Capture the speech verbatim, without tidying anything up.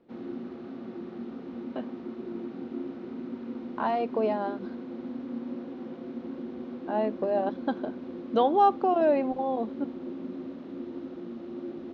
아이고야. 아이고야. 너무 아까워요 이모.